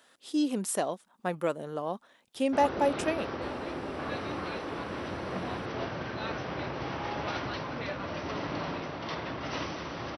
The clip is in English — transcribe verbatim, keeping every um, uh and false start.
He himself, my brother in law, came back by train.